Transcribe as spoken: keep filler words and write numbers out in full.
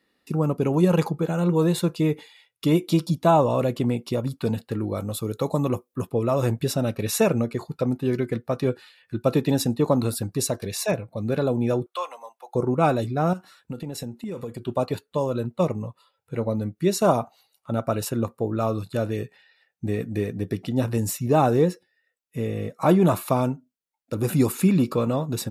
decir, bueno, pero voy a recuperar algo de eso que, que, que he quitado ahora que, me, que habito en este lugar, ¿no? Sobre todo cuando los, los poblados empiezan a crecer, ¿no? Que justamente yo creo que el patio, el patio tiene sentido cuando se empieza a crecer. Cuando era la unidad autónoma, un poco rural, aislada, no tiene sentido porque tu patio es todo el entorno. Pero cuando empieza a aparecer los poblados ya de, de, de, de pequeñas densidades, eh, hay un afán tal vez biofílico, ¿no? De